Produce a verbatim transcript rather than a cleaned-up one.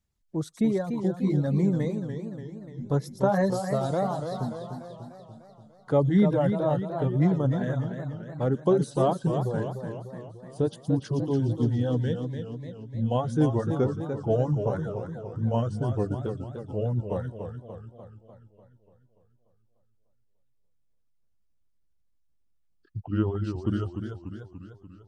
उसकी आंखों की नमी में बसता है सारा आंसू। कभी डांटा कभी मनाया, हर पल साथ निभाया। सच पूछो तो इस दुनिया में माँ से बढ़कर कौन पाया, माँ से बढ़कर कौन पाया। शुक्रिया शुक्रिया शुक्रिया।